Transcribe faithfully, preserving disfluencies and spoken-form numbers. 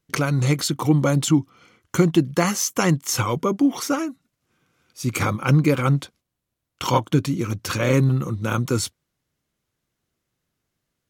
kleinen Hexe Krummbein zu, »könnte das dein Zauberbuch sein?« Sie kam angerannt, trocknete ihre Tränen und nahm das